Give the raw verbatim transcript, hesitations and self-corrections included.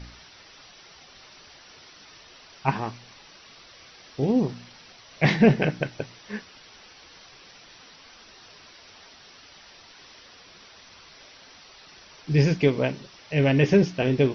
Ajá. Uh. Dices que Evan- Evanescence también te